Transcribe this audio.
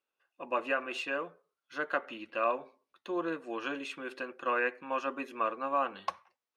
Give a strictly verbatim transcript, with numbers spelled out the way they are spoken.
Obawiamy się, że kapitał, który włożyliśmy w ten projekt, może być zmarnowany